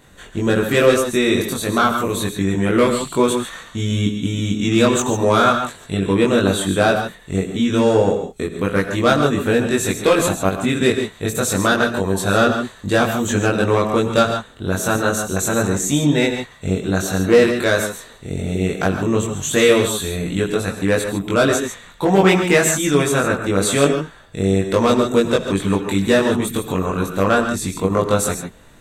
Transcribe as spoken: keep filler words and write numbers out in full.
Y me refiero a este, estos semáforos epidemiológicos y, y, y digamos como ha el gobierno de la ciudad eh, ido eh, pues reactivando diferentes sectores. A partir de esta semana comenzarán ya a funcionar de nueva cuenta las salas, las salas de cine, eh, las albercas, eh, algunos museos eh, y otras actividades culturales. ¿Cómo ven que ha sido esa reactivación, eh, tomando en cuenta pues lo que ya hemos visto con los restaurantes y con otras actividades